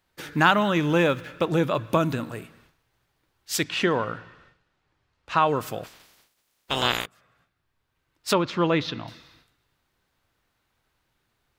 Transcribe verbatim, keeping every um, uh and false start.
not only live, but live abundantly, secure, powerful, alive. So it's relational.